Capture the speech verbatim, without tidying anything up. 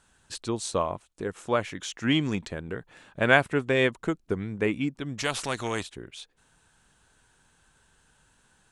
still soft, their flesh extremely tender, and after they have cooked them, they eat them just like oysters.